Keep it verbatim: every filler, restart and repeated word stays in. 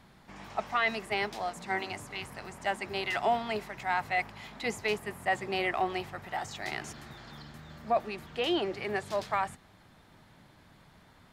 A prime example is turning a space that was designated only for traffic to a space that's designated only for pedestrians. What we've gained in this whole process